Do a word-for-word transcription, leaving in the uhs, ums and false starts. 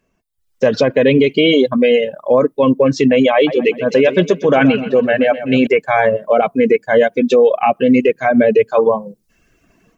चर्चा करेंगे कि हमें और कौन कौन सी नई आई जो देखना चाहिए, या फिर जो पुरानी जो मैंने अपनी देखा है और आपने देखा है, या फिर जो आपने नहीं देखा है मैं देखा हुआ हूँ।